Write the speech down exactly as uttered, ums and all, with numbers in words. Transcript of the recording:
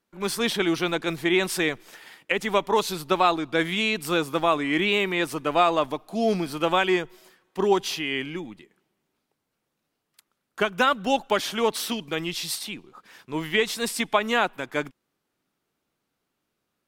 Мы слышали уже на конференции, эти вопросы задавал и Давид, задавал и Иеремия, задавал Аввакум, и задавали прочие люди. Когда Бог пошлет суд на нечестивых? Ну, в вечности понятно, когда